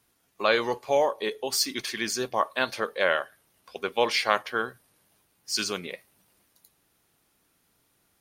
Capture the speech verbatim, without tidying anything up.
L'aéroport est aussi utilisé par Enter Air pour des vols charter saisonniers.